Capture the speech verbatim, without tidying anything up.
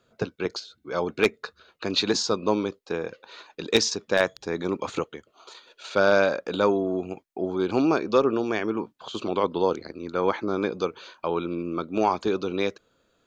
البريكس او البريك، كانش لسه انضمت الاس بتاعت جنوب افريقيا. فلو وهم يقدروا ان هم يعملوا بخصوص موضوع الدولار، يعني لو احنا نقدر او المجموعه تقدر ان هي